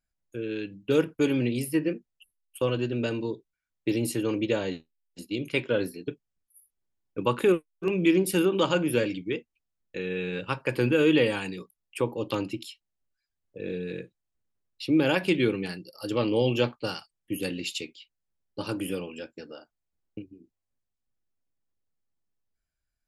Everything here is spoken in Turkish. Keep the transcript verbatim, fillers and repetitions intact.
e, dört bölümünü izledim. Sonra dedim ben bu birinci sezonu bir daha izleyeyim. Tekrar izledim. Bakıyorum birinci sezon daha güzel gibi. E, hakikaten de öyle yani. Çok otantik. E, şimdi merak ediyorum yani. Acaba ne olacak da güzelleşecek? Daha güzel olacak ya da. Hı hı.